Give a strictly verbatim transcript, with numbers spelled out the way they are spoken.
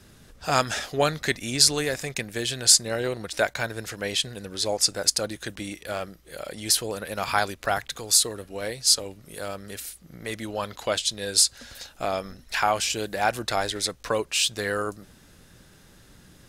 Um, one could easily, I think, envision a scenario in which that kind of information and the results of that study could be um, uh, useful in, in a highly practical sort of way. So um, if maybe one question is, um, how should advertisers approach their